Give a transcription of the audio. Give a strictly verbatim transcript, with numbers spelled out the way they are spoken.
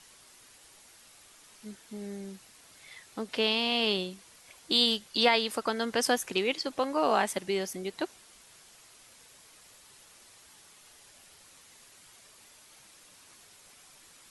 Ujú. Ok. Y, y ahí fue cuando empezó a escribir, supongo, o a hacer videos en YouTube.